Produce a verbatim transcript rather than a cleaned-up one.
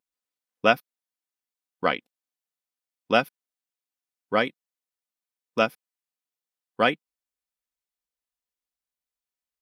left, right, left, right, left, right.